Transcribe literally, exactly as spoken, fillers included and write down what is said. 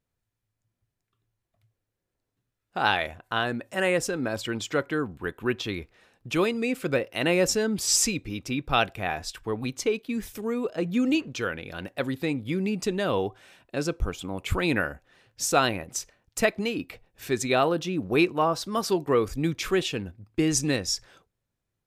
Hi, I'm N A S M Master Instructor Rick Ritchie. Join me for the N A S M C P T podcast, where we take you through a unique journey on everything you need to know as a personal trainer. Science, technique, physiology, weight loss, muscle growth, nutrition, business.